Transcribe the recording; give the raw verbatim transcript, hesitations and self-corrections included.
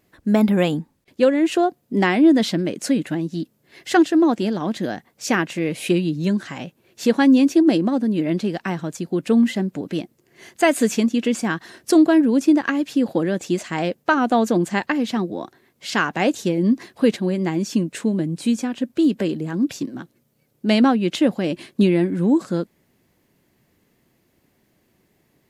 Mentoring。 有人说，男人的审美最专一，上至耄耋老者，下至学语婴孩，喜欢年轻美貌的女人这个爱好几乎终身不变。在此前提之下，纵观如今的 I P 火热题材，霸道总裁爱上我、傻白甜会成为男性出门居家之必备良品吗？美貌与智慧，女人如何